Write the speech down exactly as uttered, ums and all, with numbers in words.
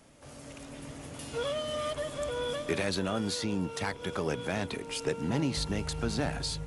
It has an unseen tactical advantage that many snakes possess.